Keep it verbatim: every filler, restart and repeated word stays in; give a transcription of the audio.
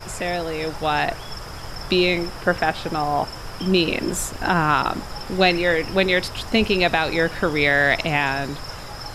necessarily what being professional means um, when you're when you're thinking about your career and